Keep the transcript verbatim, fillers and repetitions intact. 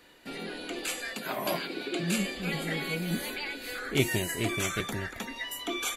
एक मिनट एक मिनट एक मिनट